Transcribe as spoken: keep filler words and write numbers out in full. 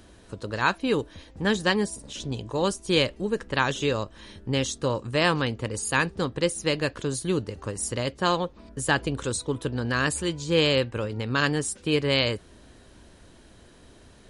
fotografiju, naš današnji gost je uvek tražio nešto veoma interesantno, pre svega kroz ljude koje je sretao, zatim kroz kulturno nasleđe, brojne manastire.